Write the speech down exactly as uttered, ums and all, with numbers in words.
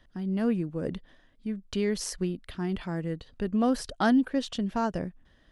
I know you would, you dear, sweet, kind-hearted, but most unchristian father.